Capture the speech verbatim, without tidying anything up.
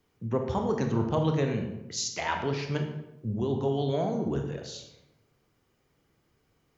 Republicans, the Republican establishment will go along with this.